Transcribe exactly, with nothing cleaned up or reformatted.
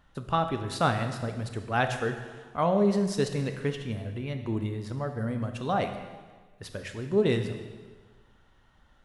The popular science, like Mister Blatchford, are always insisting that Christianity and Buddhism are very much alike, especially Buddhism.